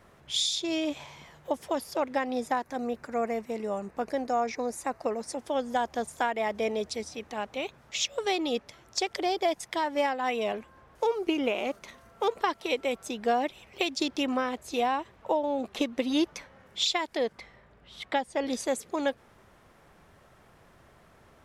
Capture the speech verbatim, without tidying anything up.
Și a fost organizată micro-revelion. Pe când au ajuns acolo, s-a fost dată starea de necesitate și a venit. Ce credeți că avea la el? Un bilet, un pachet de țigări, legitimația, un chibrit și atât. Și ca să li se spună